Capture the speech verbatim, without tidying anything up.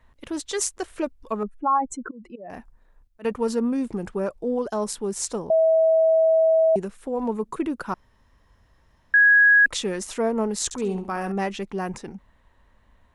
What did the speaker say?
It was just the flip of a fly-tickled ear, but it was a movement where all else was still. The form of a kudu kai. Pictures thrown on a screen by a magic lantern.